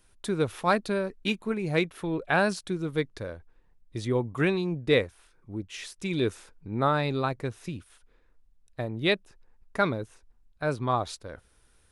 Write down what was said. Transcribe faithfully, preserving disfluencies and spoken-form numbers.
To the fighter, equally hateful as to the victor, is your grinning death, which stealeth nigh like a thief, and yet cometh as master.